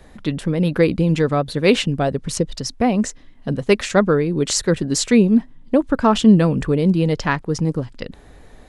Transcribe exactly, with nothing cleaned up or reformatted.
protected from any great danger of observation by the precipitous banks and the thick shrubbery which skirted the stream, no precaution known to an Indian attack was neglected.